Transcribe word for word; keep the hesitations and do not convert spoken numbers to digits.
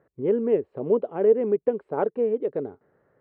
ᱧᱮᱞ ᱢᱮ, ᱥᱟᱹᱢᱩᱫ ᱟᱲᱮ ᱨᱮ ᱢᱤᱫᱴᱟᱝ ᱥᱟᱨᱠᱼᱮ ᱦᱮᱡ ᱟᱠᱟᱱᱟ ᱾